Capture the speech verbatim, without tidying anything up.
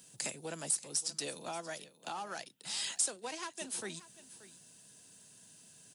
Okay, what am I supposed to do? All right, all right. So what happened for you?